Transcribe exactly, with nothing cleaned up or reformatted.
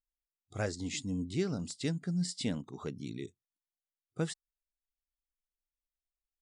Праздничным делом стенка на стенку ходили.